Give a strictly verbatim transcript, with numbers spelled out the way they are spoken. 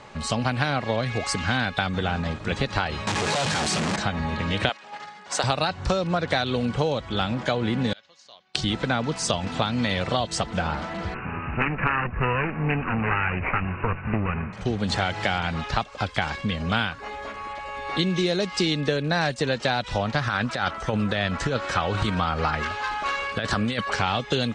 สองพันห้าร้อยหกสิบห้าตามเวลาในประเทศไทยหัวข้อข่าวสำคัญอย่างนี้ครับสหรัฐเพิ่มมาตรการลงโทษหลังเกาหลีเหนือทดสอบขีปนาวุธสองครั้งในรอบสัปดาห์แถลงข่าวเผยมินออนไลน์สั่งปลดด่วนผู้บัญชาการทัพอากาศเมียนมาอินเดียและจีนเดินหน้าเจรจาถอนทหารจากพรมแดนเทือกเขาหิมาลัยและทำเนียบขาวเตือน